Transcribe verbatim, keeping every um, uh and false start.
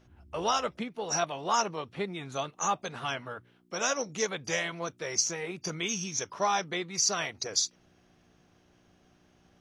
A lot of people have a lot of opinions on Oppenheimer, but I don't give a damn what they say. To me, he's a crybaby scientist.